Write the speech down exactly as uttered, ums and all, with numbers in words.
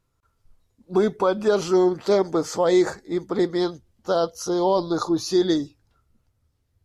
Мы поддерживаем темпы своих имплементационных усилий.